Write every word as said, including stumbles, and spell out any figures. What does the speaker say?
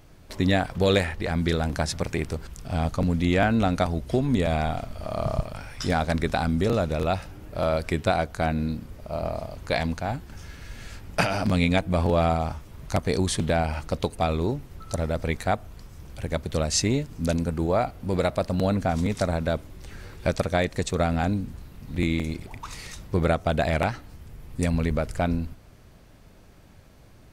Artinya boleh diambil langkah seperti itu. Uh, kemudian langkah hukum ya uh, yang akan kita ambil adalah uh, kita akan uh, ke M K uh, mengingat bahwa K P U sudah ketuk palu terhadap rekap, rekapitulasi, dan kedua beberapa temuan kami terhadap uh, terkait kecurangan di beberapa daerah yang melibatkan